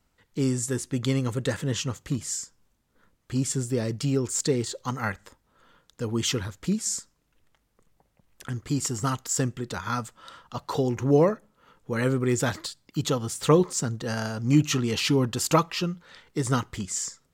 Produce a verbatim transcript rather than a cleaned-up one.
is this beginning of a definition of peace. Peace is the ideal state on earth, that we should have peace. And peace is not simply to have a Cold War where everybody's at each other's throats and uh, mutually assured destruction is not peace.